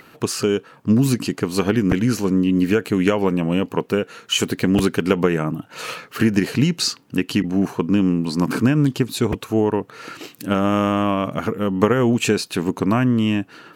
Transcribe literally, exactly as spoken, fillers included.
Описи музики, яке взагалі не лізло ні, ні в яке уявлення моє про те, що таке музика для баяна. Фрідріх Ліпс, який був одним з натхненників цього твору, бере участь в виконанні